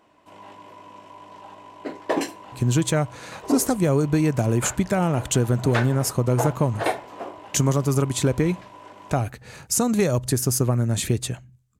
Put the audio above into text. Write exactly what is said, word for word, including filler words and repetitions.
życia zostawiałyby je dalej w szpitalach, czy ewentualnie na schodach zakonów. Czy można to zrobić lepiej? Tak, są dwie opcje stosowane na świecie.